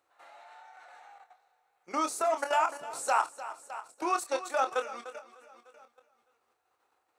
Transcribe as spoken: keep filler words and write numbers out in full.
Nous sommes là pour ça. Tout ce que tu es en train de nous dire.